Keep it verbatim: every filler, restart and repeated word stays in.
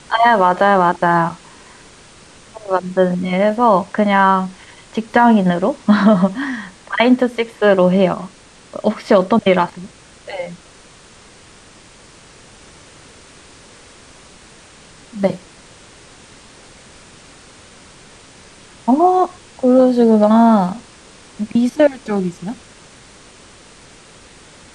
아, 맞아요, 맞아요. 만드는 일 해서 그냥 직장인으로 나인 to 식스로 해요. 혹시 어떤 일 하세요? 네. 네. 어, 그러시구나. 미술 쪽이세요?